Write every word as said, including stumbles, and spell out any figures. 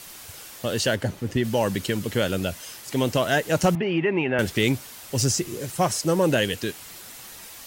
käka till barbecue på kvällen där. Ska man ta, jag tar bilen in, älskling, och så fastnar man där, vet du.